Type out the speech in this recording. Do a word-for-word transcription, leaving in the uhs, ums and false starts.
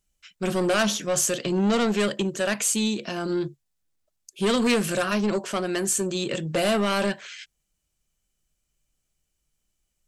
Maar vandaag was er enorm veel interactie. Um, hele goede vragen ook van de mensen die erbij waren.